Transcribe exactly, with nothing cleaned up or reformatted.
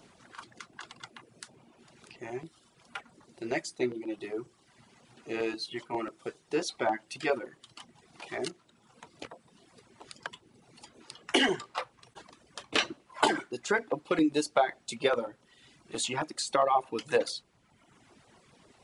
Okay. The next thing you're going to do is you're going to put this back together. Okay. The trick of putting this back together is you have to start off with this.